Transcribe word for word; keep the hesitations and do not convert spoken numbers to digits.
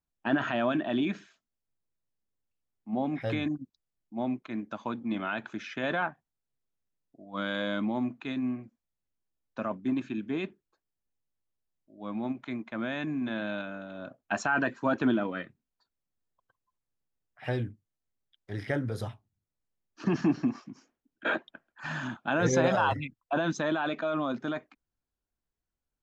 انا حيوان اليف. حلو. ممكن ممكن تاخدني معاك في الشارع، وممكن تربيني في البيت، وممكن كمان آه، اساعدك في وقت من الاوقات. حلو. الكلب صح. انا ايه مسهل رأيك؟ عليك انا مسهل عليك اول ما قلت لك